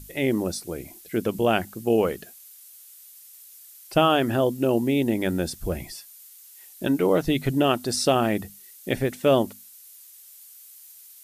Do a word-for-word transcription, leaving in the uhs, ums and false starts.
aimlessly through the black void. Time held no meaning in this place, and Dorothy could not decide if it felt